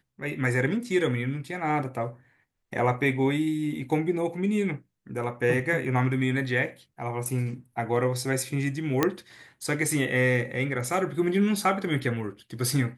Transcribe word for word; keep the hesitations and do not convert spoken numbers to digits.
Mas mas era mentira, o menino não tinha nada, tal. Ela pegou e, e combinou com o menino. Daí ela pega, e o nome do menino é Jack. Ela fala assim: agora você vai se fingir de morto. Só que assim, é, é engraçado porque o menino não sabe também o que é morto. Tipo assim,